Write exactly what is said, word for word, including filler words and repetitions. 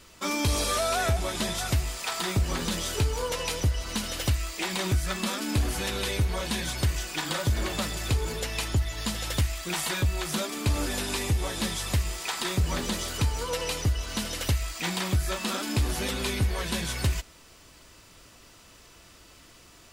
Linguagens, linguagens. E nos amamos em linguagens que nós trovamos. Fazemos amor em linguagens, linguagens. E nos amamos em linguagens.